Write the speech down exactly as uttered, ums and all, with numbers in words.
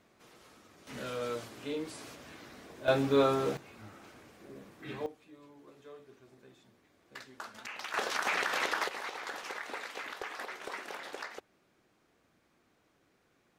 uh, games, and uh, we hope you enjoyed the presentation. Thank you.